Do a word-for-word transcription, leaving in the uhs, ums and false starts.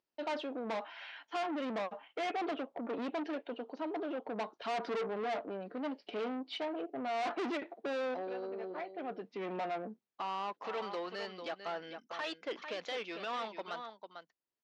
해 가지고 막 사람들이 막 일 번도 좋고 뭐 이 번 트랙도 좋고 삼 번도 좋고 막 다 들어보면 음 그냥 개인 취향이구나 싶고 그래서 그냥 어. 타이틀만 듣지 웬만하면. 아 그럼 아 너는 그럼 너는 약간 약간 타이틀 그냥 제일 타이틀 유명한 제일 것만 유명한 것만